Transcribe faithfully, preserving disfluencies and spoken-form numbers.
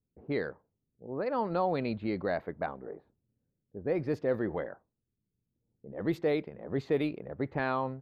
here. Well, they don't know any geographic boundaries because they exist everywhere. In every state, in every city, in every town,